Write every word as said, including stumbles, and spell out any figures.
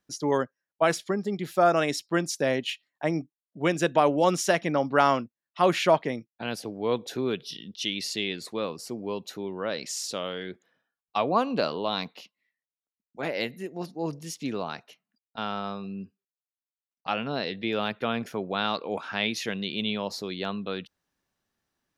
Tour by sprinting to third on a sprint stage and wins it by one second on Brown. How shocking. And it's a World Tour G- GC as well. It's a World Tour race. So I wonder, like, where what, what would this be like? Um, I don't know. It'd be like going for Wout or Hayter in the Ineos or Jumbo.